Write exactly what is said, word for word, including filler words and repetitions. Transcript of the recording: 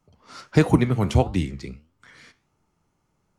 เฮ้ยคุณนี่เป็นคนโชคดีจริง